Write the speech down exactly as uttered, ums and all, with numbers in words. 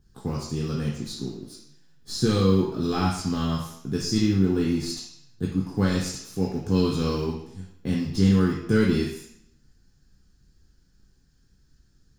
across the elementary schools. So last month, the city released a request for proposal, and January thirtieth,